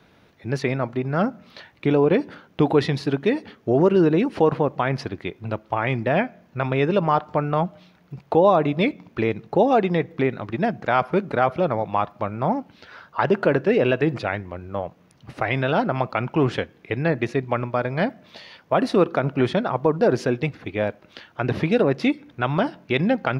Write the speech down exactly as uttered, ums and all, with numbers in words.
என்ன செய்யணும் அப்படின்னா கீழே ஒரு டூ கொஷின்ஸ் இருக்குது, ஒவ்வொரு இதுலேயும் ஃபோர் ஃபோர் பாயிண்ட்ஸ் இருக்குது. இந்த பாயிண்ட்டை நம்ம எதில் மார்க் பண்ணோம்? Coordinate plane. கோஆர்டினேட் பிளேன் அப்படின்னா கிராஃபு, கிராஃபில் நம்ம மார்க் பண்ணோம். அதுக்கடுத்து எல்லாத்தையும் ஜாயின் பண்ணோம். ஃபைனலாக நம்ம கன்க்ளூஷன் என்ன டிசைட் பண்ணும் பாருங்கள். What is your conclusion about the resulting figure? அந்த ஃபிகரை வச்சு நம்ம என்ன கன்